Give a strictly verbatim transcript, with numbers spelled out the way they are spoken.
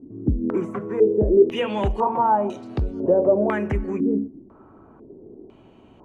Isipeta ni pia mwa kwa mai. Daba mwandi kujesi.